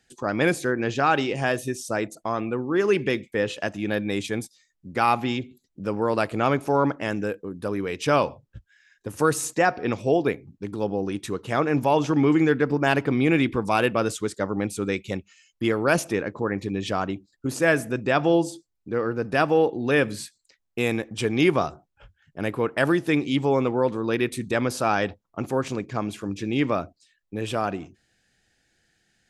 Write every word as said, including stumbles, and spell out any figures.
Prime Minister Najadi has his sights on the really big fish at the United Nations, Gavi, the World Economic Forum, and the W H O. The first step in holding the global elite to account involves removing their diplomatic immunity provided by the Swiss government so they can be arrested, according to Najadi, who says the devil's or the devil lives in Geneva. And I quote, everything evil in the world related to democide, unfortunately, comes from Geneva, Najadi.